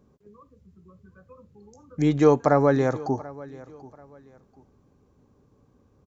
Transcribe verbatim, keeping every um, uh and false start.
видео про валерку